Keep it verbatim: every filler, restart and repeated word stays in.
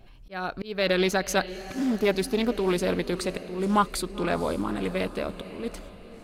Ja viiveiden lisäksi tietysti niin kuin tulliselvitykset ja tullimaksut tulee voimaan, eli V T O-tullit.